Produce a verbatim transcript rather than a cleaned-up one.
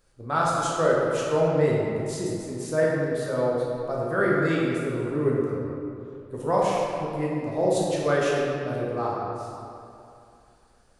The master stroke of strong men consists in saving themselves by the very means that have ruined them. Gavroche took in the whole situation at a glance.